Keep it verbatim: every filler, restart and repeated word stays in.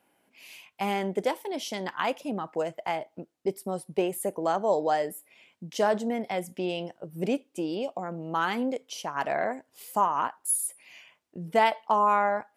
And the definition I came up with at its most basic level was judgment as being vritti, or mind chatter, thoughts that are